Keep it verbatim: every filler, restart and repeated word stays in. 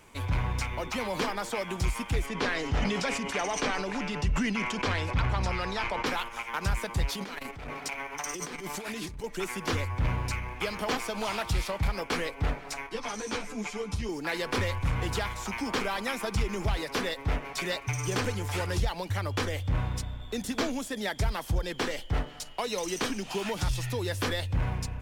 Oje mo ho na so do sike si dan university a wakra no wo degree ni to kwan akwa no ne akopra ana se tachi man e bi fo ni hypocrisy de ye mpa wasemu ana che so ka no pre ye ba me no fu so nti o na ye bre eja suku kura anyansa bi eni ho aye kire kire ye mpanyimfo no ya mo ka no pre nti bu hu se ni Ghana fo ne bre oyo ye tunu kromo ha so sto ye sre